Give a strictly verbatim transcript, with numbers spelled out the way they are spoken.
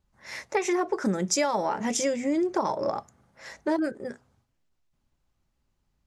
但是他不可能叫啊，他这就晕倒了。那那